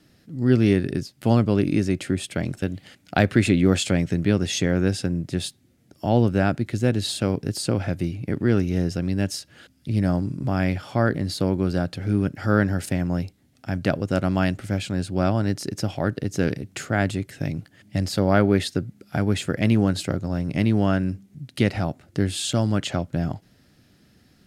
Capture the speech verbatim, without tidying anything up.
really it is, vulnerability is a true strength. And I appreciate your strength and be able to share this and just all of that, because that is so, it's so heavy. It really is. I mean, that's, you know, my heart and soul goes out to who, her and her family. I've dealt with that on my end professionally as well. And it's, it's a hard, it's a, a tragic thing. And so I wish the, I wish for anyone struggling, anyone, get help. There's so much help now.